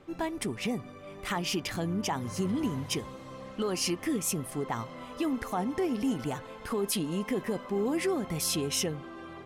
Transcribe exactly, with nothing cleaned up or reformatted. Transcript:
班主任，他是成长引领者，落实个性辅导，用团队力量托举一个个薄弱的学生。